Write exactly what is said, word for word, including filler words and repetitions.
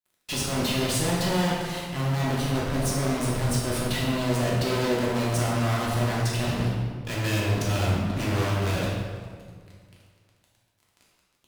She's going to USANTA and then became a principal and was a principal for ten years at Daily Livings on uh, Fine Arts Academy. And then um, you were on the